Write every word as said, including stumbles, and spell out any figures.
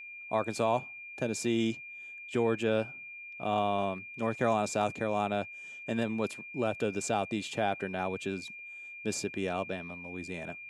Arkansas, Tennessee, Georgia, um, North Carolina, South Carolina, and then what's left of the Southeast chapter now, which is Mississippi, Alabama, and Louisiana.